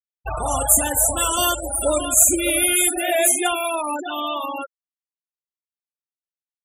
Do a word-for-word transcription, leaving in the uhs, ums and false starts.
چشمم خورشید جانان